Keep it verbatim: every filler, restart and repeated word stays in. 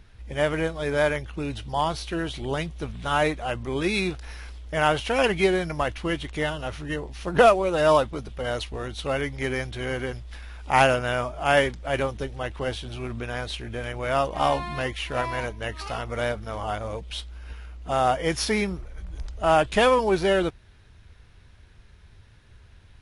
and evidently that includes monsters, length of night, I believe. And I was trying to get into my Twitch account, and I forget forgot where the hell I put the password, so I didn't get into it. And I don't know. I I don't think my questions would have been answered anyway. I'll I'll make sure I'm in it next time, but I have no high hopes. Uh, it seemed uh, Kevin was there the